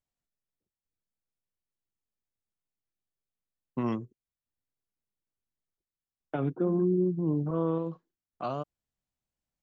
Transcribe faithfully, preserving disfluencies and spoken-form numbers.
हम्म। अब तुम ही हो।